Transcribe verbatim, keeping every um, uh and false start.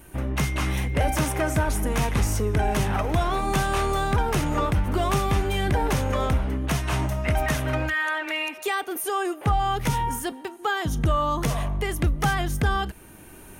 Ветер сказал, что я красивая. Ла-ла-ла-ла, в голову мне дало. Ведь между нами я танцую вок, забиваешь гол, ты сбиваешь ног.